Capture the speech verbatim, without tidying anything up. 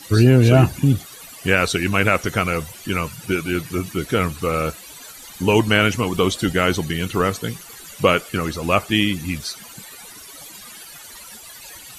For you, so yeah. You, yeah, so you might have to kind of, you know, the the, the, the kind of uh, load management with those two guys will be interesting. But, you know, he's a lefty. He's